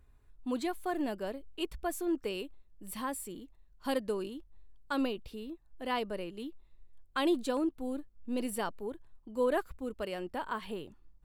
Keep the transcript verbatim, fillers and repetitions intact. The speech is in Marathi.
मुजफ्फरनगर इथपासून ते झांसी, हरदोई, अमेठी, रायबरेली आणि जौनपूर, मिर्झापूर, गोरखपूरपर्यंत आहे.